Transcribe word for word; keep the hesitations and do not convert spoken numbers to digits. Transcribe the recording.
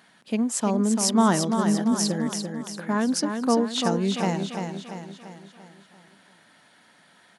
King Solomon smiled and answered, "Crowns of gold shall you have."